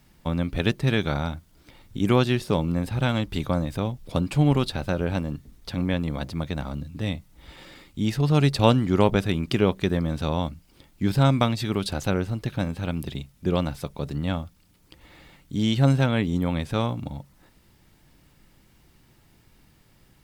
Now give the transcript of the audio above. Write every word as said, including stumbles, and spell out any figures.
는 베르테르가 이루어질 수 없는 사랑을 비관해서 권총으로 자살을 하는 장면이 마지막에 나왔는데, 이 소설이 전 유럽에서 인기를 얻게 되면서 유사한 방식으로 자살을 선택하는 사람들이 늘어났었거든요. 이 현상을 인용해서 뭐